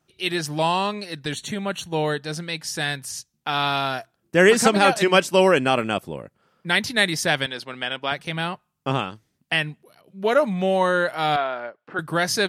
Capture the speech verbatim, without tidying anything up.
it is long. It, there's too much lore. It doesn't make sense. Uh, there is somehow too much lore and not enough lore. nineteen ninety-seven is when Men in Black came out. Uh-huh. And what a more uh, progressive